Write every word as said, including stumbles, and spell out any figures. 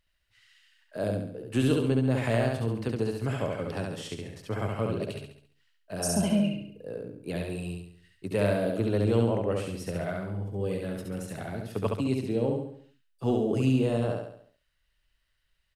جزء من حياتهم تبدأ تتمحور حول هذا الشيء، تتمحور حول الأكل. صحيح. يعني إذا قلنا اليوم أربعة وعشرين ساعة وهو ينام ثمان ساعات، فبقية اليوم هو هي